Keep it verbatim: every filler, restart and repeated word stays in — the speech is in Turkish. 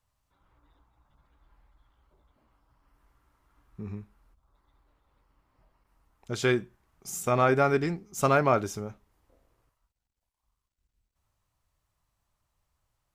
Hı hı. Ha şey, sanayiden dediğin sanayi mahallesi mi?